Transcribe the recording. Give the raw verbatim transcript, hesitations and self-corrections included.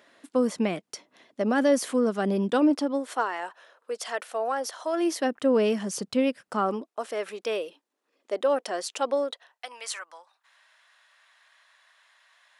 Both met. The mother's full of an indomitable fire, which had for once wholly swept away her satiric calm of every day. The daughters troubled and miserable.